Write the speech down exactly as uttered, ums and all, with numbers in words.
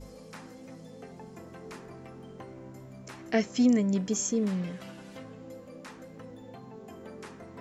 афина не беси меня